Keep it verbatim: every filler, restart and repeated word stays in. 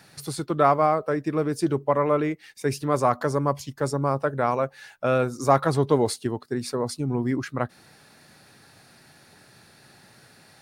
to se to dává tady tyhle věci do paralely s těma zákazama, příkazama a tak dále. Zákaz hotovosti, o který se vlastně mluví už mrak.